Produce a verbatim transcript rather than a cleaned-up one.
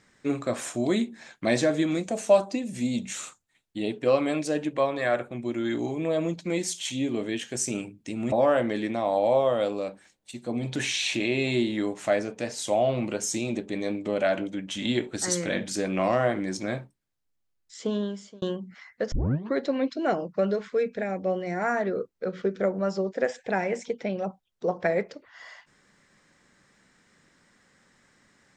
Nunca fui, mas já vi muita foto e vídeo. E aí, pelo menos a de Balneário Camboriú não é muito meu estilo. Eu vejo que assim, tem muito orme ali na orla, fica muito cheio, faz até sombra, assim, dependendo do horário do dia, com esses É, prédios enormes, né? sim, sim. Eu também não curto muito não. Quando eu fui para Balneário, eu fui para algumas outras praias que tem lá, lá perto.